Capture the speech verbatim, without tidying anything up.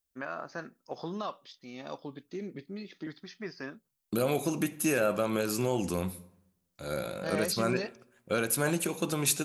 Ya sen okulunu ne yapmıştın ya? Okul bitti mi? Bitmiş, bitmiş miydi senin? Benim okul bitti ya. Ben mezun oldum. Ee, He öğretmenlik, şimdi öğretmenlik okudum işte.